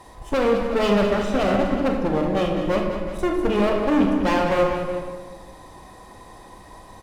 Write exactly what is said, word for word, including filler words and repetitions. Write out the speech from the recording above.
Fue pelo taller y posteriormente sufrió un estado